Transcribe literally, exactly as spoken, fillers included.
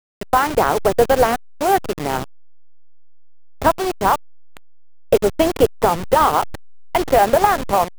find out whether the lamp's working now. Cover it up. It'll think it's gone dark and turn the lamp on.